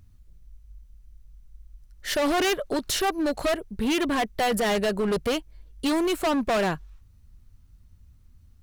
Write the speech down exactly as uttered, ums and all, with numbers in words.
শহরের উৎসবমুখর ভিড়ভাট্টার জায়গাগুলোতে ইউনিফর্ম পরা